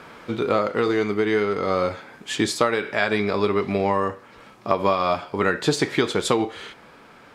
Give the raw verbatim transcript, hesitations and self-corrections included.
Uh, earlier in the video, uh, she started adding a little bit more of, uh, of an artistic feel to it. So